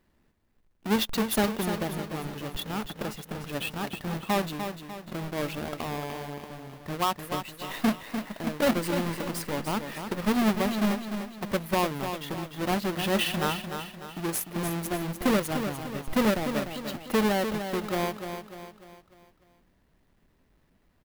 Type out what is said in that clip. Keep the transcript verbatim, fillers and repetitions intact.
Jeszcze całkiem niedawno byłam grzeczna, a teraz jestem grzeszna i tu nie chodzi, broń Boże, o tę łatwość w rozumieniu tego słowa, tylko chodzi mi właśnie o tę wolność, czyli w wyrazie grzeszna jest moim zdaniem tyle zabawy, tyle radości, tyle takiego